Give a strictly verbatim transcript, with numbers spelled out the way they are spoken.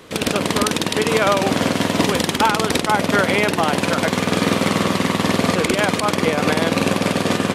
This is the first video with Tyler's tractor and my tractor. So yeah, fuck yeah, man.